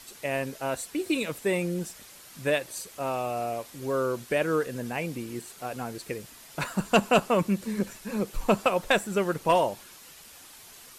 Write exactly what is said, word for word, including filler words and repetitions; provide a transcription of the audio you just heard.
And uh, speaking of things that uh, were better in the nineties, uh, no, I'm just kidding. um, I'll pass this over to Paul.